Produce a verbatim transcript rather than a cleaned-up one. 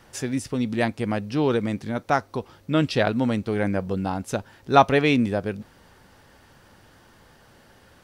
essere disponibili anche maggiore, mentre in attacco non c'è al momento grande abbondanza. La prevendita per